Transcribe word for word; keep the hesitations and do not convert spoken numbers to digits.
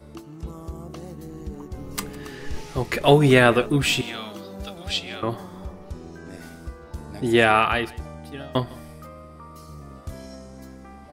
Okay. Oh yeah, the Ushio. The Ushio. Yeah, I. You know.